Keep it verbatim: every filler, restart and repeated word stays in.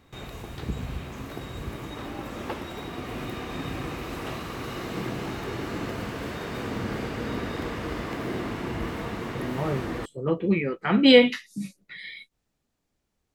No, no solo tuyo, también.